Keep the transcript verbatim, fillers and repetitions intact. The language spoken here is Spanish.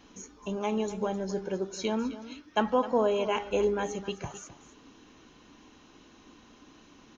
En años buenos de producción, tampoco era el más eficaz.